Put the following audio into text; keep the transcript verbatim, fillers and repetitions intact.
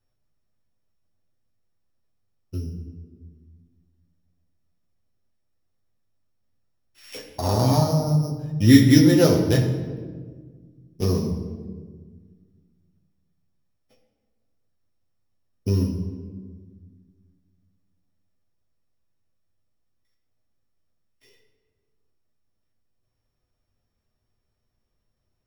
うん。ああ、ゆ有名だもんね。うん。うん。